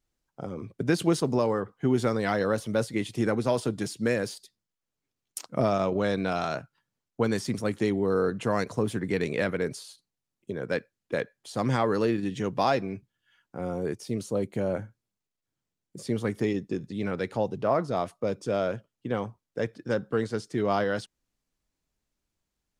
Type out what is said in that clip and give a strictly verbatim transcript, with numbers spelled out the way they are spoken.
Um, but this whistleblower who was on the I R S investigation team that was also dismissed uh, when uh, when it seems like they were drawing closer to getting evidence, you know, that that somehow related to Joe Biden. Uh, it seems like uh, it seems like they did, you know, they called the dogs off. But uh, you know, that that brings us to I R S